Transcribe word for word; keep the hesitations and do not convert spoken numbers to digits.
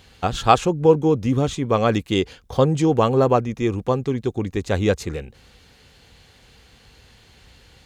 শাসকবর্গ দ্বিভাষী বাঙালিকে খঞ্জ বাংলাবাদীতে রূপান্তরিত করিতে চাহিয়াছিলেন